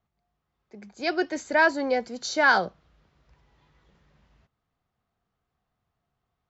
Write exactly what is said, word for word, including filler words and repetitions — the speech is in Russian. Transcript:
Ты где бы ты сразу не отвечал?